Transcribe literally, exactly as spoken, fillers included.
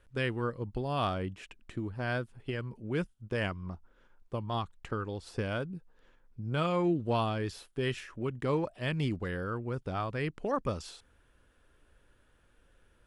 they were obliged to have him with them. The Mock Turtle said, "No wise fish would go anywhere without a porpoise."